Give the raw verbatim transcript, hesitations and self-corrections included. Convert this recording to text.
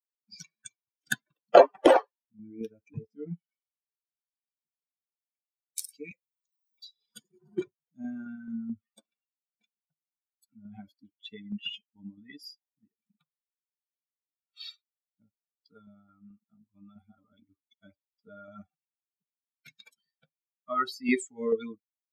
Maybe that later. Okay. Um, I have to change one of these. But um, I'm gonna have a look at uh, R C four will